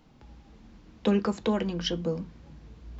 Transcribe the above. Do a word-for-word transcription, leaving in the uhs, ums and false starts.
только вторник же был